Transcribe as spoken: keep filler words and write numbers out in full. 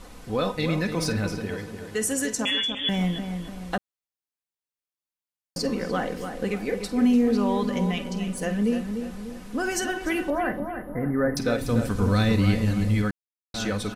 Well, Amy Nicholson has a theory. This is a time in most of your life. Like if you're twenty years old in nineteen seventy, movies have been pretty boring. Amy writes about film for Variety and the New York. She also